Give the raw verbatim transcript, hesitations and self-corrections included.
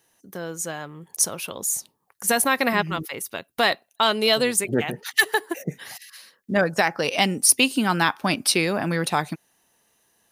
those um, socials, because that's not going to happen mm-hmm. on Facebook, but on the others it can. No, exactly. And speaking on that point too, and we were talking